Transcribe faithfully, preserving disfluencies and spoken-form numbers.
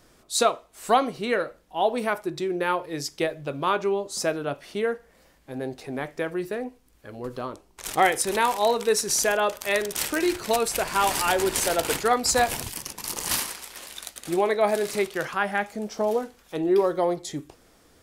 So from here, all we have to do now is get the module, set it up here, and then connect everything, and we're done. All right, so now all of this is set up and pretty close to how I would set up a drum set. You want to go ahead and take your hi-hat controller, and you are going to